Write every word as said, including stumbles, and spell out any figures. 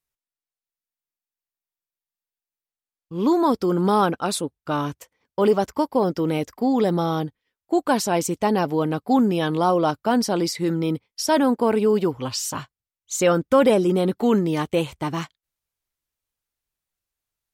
Lumotun maan asukkaat olivat kokoontuneet kuulemaan, kuka saisi tänä vuonna kunnian laulaa kansallishymnin sadonkorjuujuhlassa. Se on todellinen kunniatehtävä.